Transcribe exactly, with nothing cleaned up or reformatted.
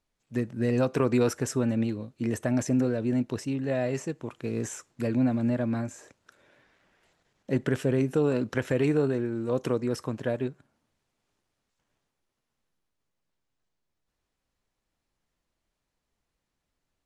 de- del otro dios que es su enemigo y le están haciendo la vida imposible a ese porque es de alguna manera más el preferido, el preferido del otro dios contrario.